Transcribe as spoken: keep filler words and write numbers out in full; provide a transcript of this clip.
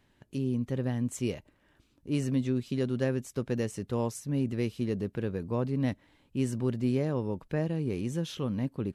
i intervencije. Između hiljadu devetsto pedeset osme i dve hiljade prve. godine iz Burdijeovog pera je izašlo nekoliko